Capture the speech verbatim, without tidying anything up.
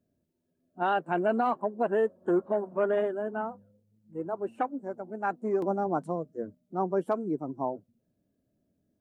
À, thành ra nó không có thể tự control lấy nó, thì nó phải sống theo trong cái nature của nó mà thôi, nó không phải sống vì phần hồn.